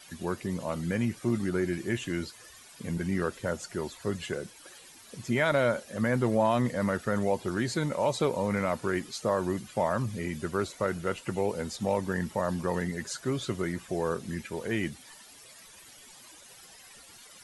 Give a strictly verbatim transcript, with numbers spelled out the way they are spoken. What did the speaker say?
working on many food-related issues in the New York Catskills Foodshed. Tiana, Amanda Wong, and my friend Walter Reeson also own and operate Star Root Farm, a diversified vegetable and small grain farm growing exclusively for mutual aid.